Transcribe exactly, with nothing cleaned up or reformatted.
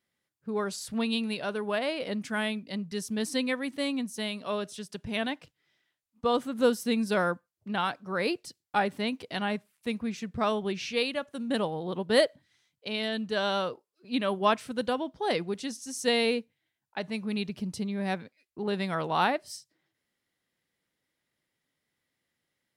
who are swinging the other way and trying and dismissing everything and saying, oh, it's just a panic. Both of those things are not great, I think. And I think we should probably shade up the middle a little bit and, uh, you know, watch for the double play, which is to say, I think we need to continue having living our lives.